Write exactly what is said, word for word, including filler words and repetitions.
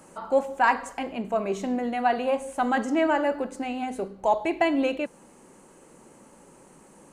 आपको facts and information मिलने वाली है, समझने वाला कुछ नहीं है। सो कॉपी पेन लेके